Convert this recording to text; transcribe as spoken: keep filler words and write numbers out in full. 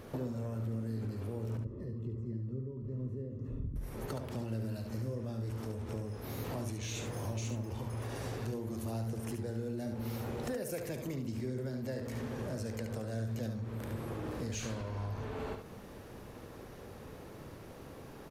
nagyon rémlik volt egy-két ilyen dolog, de azért kaptam levelet egy Orbán Viktortól, az is hasonló dolgot váltott ki belőlem. De ezeknek mindig örvendek, ezeket a lelkem és a